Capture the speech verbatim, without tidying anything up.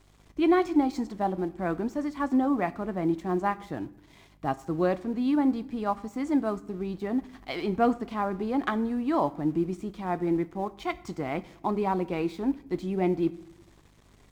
The United Nations Development Programme says it has no record of any transaction. That's the word from the U N D P offices in both the region, in both the Caribbean and New York, when B B C Caribbean Report checked today on the allegation that U N D P